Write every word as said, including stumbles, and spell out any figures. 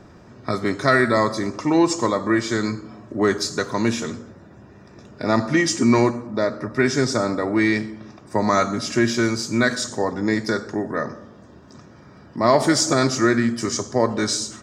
has been carried out in close collaboration with the Commission. And I'm pleased to note that preparations are underway for my administration's next coordinated program. My office stands ready to support this